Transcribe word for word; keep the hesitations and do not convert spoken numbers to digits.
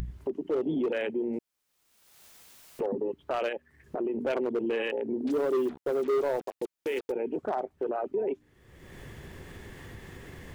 potuto dire di un modo, stare all'interno delle migliori squadre d'Europa, competere, giocarsela, direi